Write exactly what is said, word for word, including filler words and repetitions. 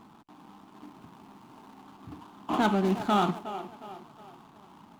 Cafodd ei chorff